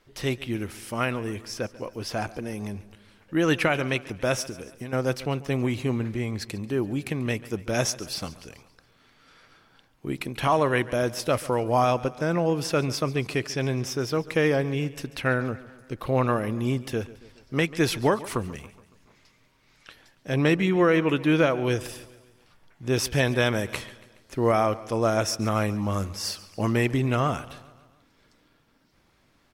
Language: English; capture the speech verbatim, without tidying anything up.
take you to finally accept what was happening and really try to make the best of it. You know, that's one thing we human beings can do. We can make the best of something. We can tolerate bad stuff for a while, but then all of a sudden something kicks in and says, okay, I need to turn the corner. I need to make this work for me. And maybe you were able to do that with this pandemic throughout the last nine months, or maybe not.